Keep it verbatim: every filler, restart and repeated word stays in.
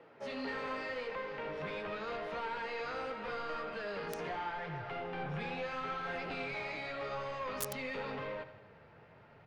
Tonight we will fly above the sky. We are heroes too.